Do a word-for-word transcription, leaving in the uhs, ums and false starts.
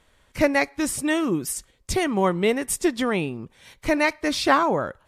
Connect the snooze, ten more minutes to dream. Connect the shower,